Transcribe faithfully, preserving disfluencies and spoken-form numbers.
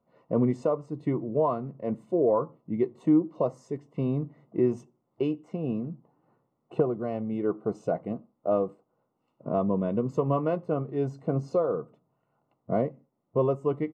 And when you substitute one and four, you get two plus sixteen is eighteen kilogram meter per second of uh, momentum. So momentum is conserved, right? But let's look at